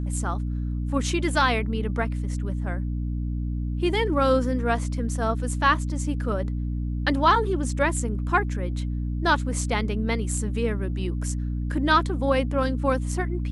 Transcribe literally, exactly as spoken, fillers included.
myself, for she desired me to breakfast with her. He then rose and dressed himself as fast as he could, and while he was dressing, Partridge, notwithstanding many severe rebukes, could not avoid throwing forth certain